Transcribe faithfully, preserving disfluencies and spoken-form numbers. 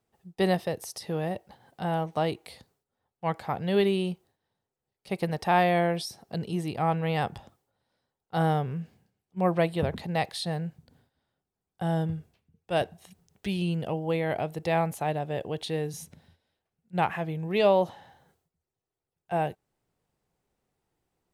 benefits to it, uh, like more continuity, kicking the tires, an easy on-ramp, um, more regular connection, um, but th- being aware of the downside of it, which is not having real uh,